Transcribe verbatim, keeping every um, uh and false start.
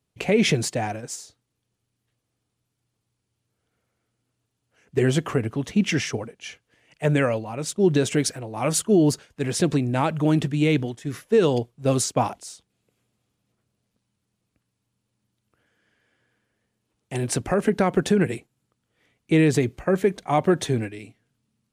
Vacation status. There's a critical teacher shortage. And there are a lot of school districts and a lot of schools that are simply not going to be able to fill those spots. And it's a perfect opportunity. It is a perfect opportunity